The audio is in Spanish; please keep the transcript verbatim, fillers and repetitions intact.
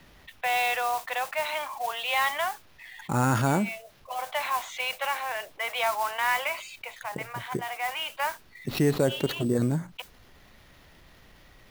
pero creo que es en Juliana. Ajá. Eh, cortes así tras de diagonales que salen más alargaditas. Sí, exacto, es Juliana.